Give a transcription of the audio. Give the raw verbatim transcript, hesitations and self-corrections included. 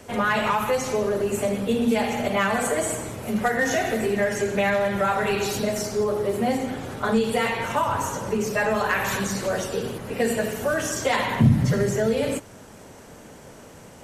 My office will release an in-depth analysis in partnership with the University of Maryland Robert H. Smith School of Business on the exact cost of these federal actions to our state. Because the first step to resilience